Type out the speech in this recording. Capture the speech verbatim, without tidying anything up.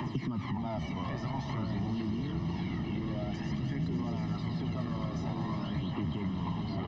toute ma, ma présence euh, dans les villes. Et euh, c'est ce qui fait que voilà, la socioparentale est impliquée.